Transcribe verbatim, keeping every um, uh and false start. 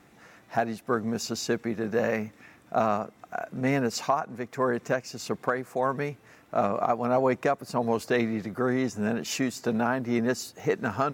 Hattiesburg, Mississippi today. Uh, man, it's hot in Victoria, Texas, so pray for me. Uh, I, when I wake up, it's almost eighty degrees, and then it shoots to ninety, and it's hitting one hundred.